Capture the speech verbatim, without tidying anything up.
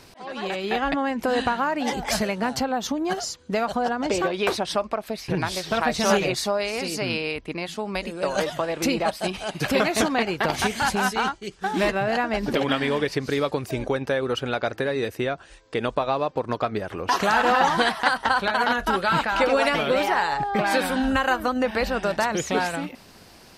Oye, llega el momento de pagar y se le enganchan las uñas debajo de la mesa. Pero oye, esos son profesionales. profesionales. O sea, eso, eso es, sí. eh, tiene su mérito el poder vivir sí. así. Tiene su mérito, sí, sí, sí. verdaderamente. Tengo un amigo que siempre iba con cincuenta euros en la cartera y decía que no pagaba por no cambiarlos. Claro, claro, naturgaca. Qué buena cosa. Claro. Eso es una razón de peso total. Sí, claro. Sí.